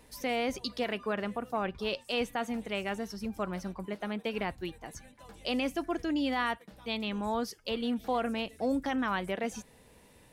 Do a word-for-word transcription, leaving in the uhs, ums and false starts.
ustedes y que recuerden por favor que estas entregas de estos informes son completamente gratuitas. En esta oportunidad tenemos el informe Un Carnaval de Resistencia